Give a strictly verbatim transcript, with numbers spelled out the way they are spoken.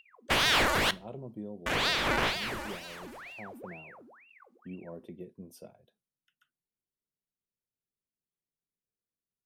An automobile will arrive in half an hour. You are to get inside.